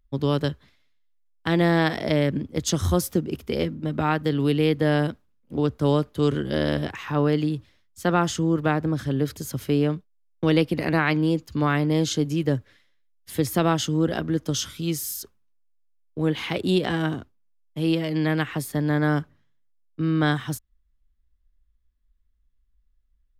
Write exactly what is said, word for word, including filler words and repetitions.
الموضوع ده. أنا آم، اتشخصت باكتئاب ما بعد الولادة والتوتر آه، حوالي سبع شهور بعد ما خلفت صفية، ولكن أنا عانيت معاناة شديدة في السبع شهور قبل التشخيص. والحقيقة هي إن أنا حاسة إن أنا ما حس...